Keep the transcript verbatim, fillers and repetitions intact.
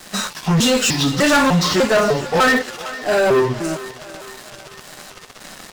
J'ai déjà montré dans l'école.